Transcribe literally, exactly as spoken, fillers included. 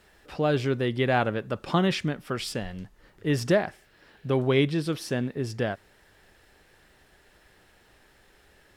pleasure they get out of it. The punishment for sin is death. The wages of sin is death.